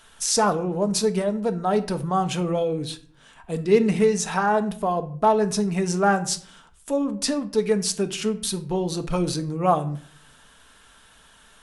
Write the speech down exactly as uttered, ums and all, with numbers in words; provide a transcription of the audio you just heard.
Saddled once again the knight of Manche rose, and in his hand, for balancing his lance, full tilt against the troops of bulls opposing run.